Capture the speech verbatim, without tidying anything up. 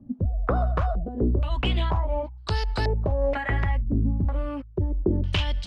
Broken hearted, but I like to party.